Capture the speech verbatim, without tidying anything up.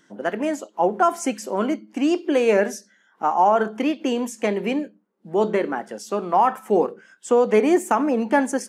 That means out of six, only three players uh, or three teams can win both their matches. So not four. So there is some inconsistency